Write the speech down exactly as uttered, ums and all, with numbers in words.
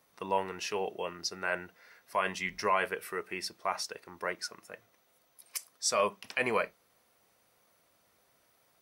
the long and short ones, and then find you drive it through a piece of plastic and break something. So anyway,